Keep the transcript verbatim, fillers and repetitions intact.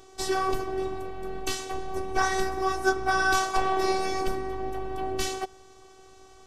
Life was about me.